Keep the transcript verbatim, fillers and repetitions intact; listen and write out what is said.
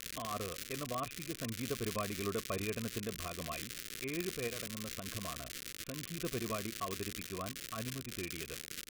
ആറ് എന്ന വാർഷിക സംഗീത പരിപാടികളുടെ പര്യടനത്തിന്റെ ഭാഗമായി ഏഴ് പേരടങ്ങുന്ന സംഘമാണ് സംഗീത പരിപാടി അവതരിപ്പിക്കുവാൻ അനുമതി തേടിയത്.